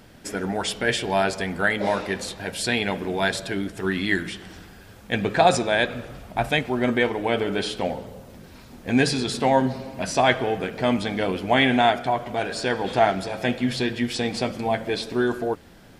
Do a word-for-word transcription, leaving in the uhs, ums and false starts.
that are more specialized in grain markets have seen over the last two, three years. And because of that, I think we're going to be able to weather this storm. And this is a storm, a cycle that comes and goes. Wayne and I have talked about it several times. I think you said you've seen something like this three or four